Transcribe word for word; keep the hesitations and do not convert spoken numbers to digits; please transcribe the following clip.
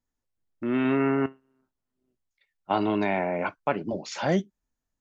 うーん。あのね、やっぱりもう最